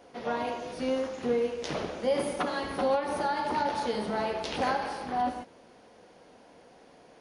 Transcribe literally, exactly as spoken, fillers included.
Right, two, three. This time floor side touches. Right, touch, left.